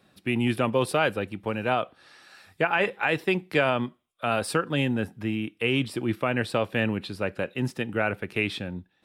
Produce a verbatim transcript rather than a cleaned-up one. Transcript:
It's being used on both sides, like you pointed out. Yeah, I, I think um, uh, certainly in the, the age that we find ourselves in, which is like that instant gratification,